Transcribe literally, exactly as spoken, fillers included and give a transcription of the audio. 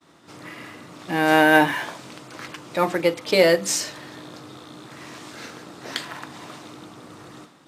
Uh, don't forget the kids.